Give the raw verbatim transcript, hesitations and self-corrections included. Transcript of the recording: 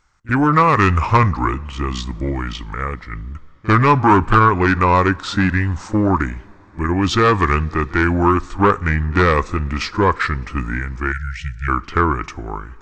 You were not in hundreds, as the boys imagined, their number apparently not exceeding forty, but it was evident that they were threatening death and destruction to the invaders of their territory.